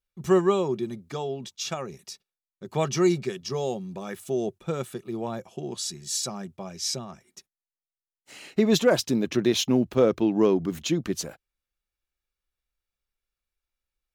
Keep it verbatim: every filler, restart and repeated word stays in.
Prorode in a gold chariot, a quadriga drawn by four perfectly white horses side by side. He was dressed in the traditional purple robe of Jupiter.